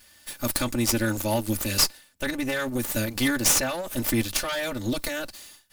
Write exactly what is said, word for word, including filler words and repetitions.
of companies that are involved with this. They're going to be there with uh, gear to sell and for you to try out and look at.